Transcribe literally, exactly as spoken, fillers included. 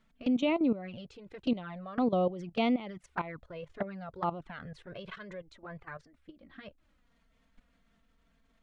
In January eighteen fifty-nine, Mauna Loa was again at its fire play, throwing up lava fountains from eight hundred to one thousand feet in height.